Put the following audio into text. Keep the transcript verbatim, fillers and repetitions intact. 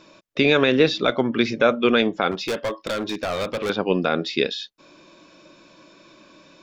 Tinc amb elles la complicitat d'una infància poc transitada per les abundàncies.